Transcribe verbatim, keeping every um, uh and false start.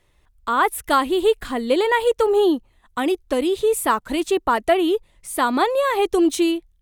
आज काहीही खाल्लेले नाही तुम्ही आणि तरीही साखरेची पातळी सामान्य आहे तुमची!